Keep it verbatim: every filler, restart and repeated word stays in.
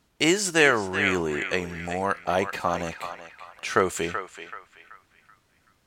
Is there really a more iconic trophy